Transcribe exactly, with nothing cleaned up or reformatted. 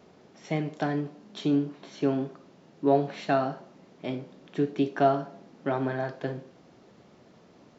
SAM Tan Chin Siong Wang Sha and Juthika Ramanathan